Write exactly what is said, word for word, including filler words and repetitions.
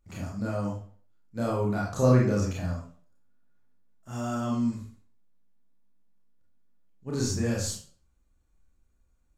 count. No, no, not clubbing doesn't count. Um, what is this?